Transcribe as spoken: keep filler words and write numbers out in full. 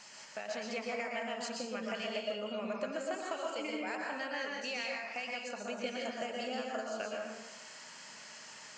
فعشان دي حاجة عملنا مشاكل مع الخلية كلّهم عامةً، بس أنا خلاص يعني بابقى عارفة إن أنا دي ع حاجة في صاحبتي أنا خدتها بيها خلاص فاهمة؟